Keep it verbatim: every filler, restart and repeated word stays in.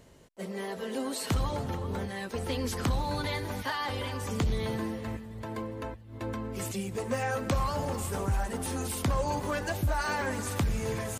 They never lose hope when everything's cold and the fighting's near. It's deep in their bones, they'll run into smoke when the fire is clear.